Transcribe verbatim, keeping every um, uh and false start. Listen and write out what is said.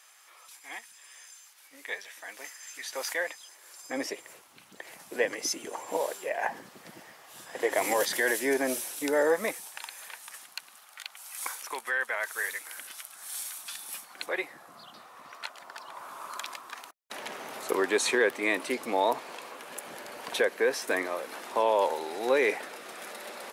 Alright. You guys are friendly. You still scared? Let me see. Let me see you. Oh, yeah. I think I'm more scared of you than you are of me. Let's go bareback raiding. Buddy. So we're just here at the antique mall. Check this thing out. Holy.